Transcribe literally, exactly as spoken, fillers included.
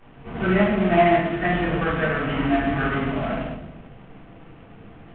So the Essex Demand is essentially the first ever decommissioned Murphy slide.